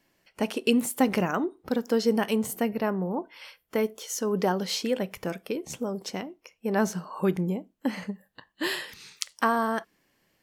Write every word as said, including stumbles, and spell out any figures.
Taky Instagram, protože na Instagramu teď jsou další lektorky slouček, je nás hodně. A